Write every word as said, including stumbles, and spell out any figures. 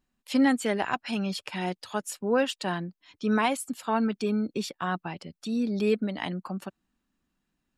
Finanzielle Abhängigkeit trotz Wohlstand. Die meisten Frauen, mit denen ich arbeite, die leben in einem komfortablen